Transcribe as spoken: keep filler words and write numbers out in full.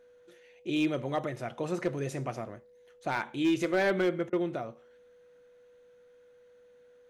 y me pongo a pensar cosas que pudiesen pasarme. O sea, y siempre me, me he preguntado,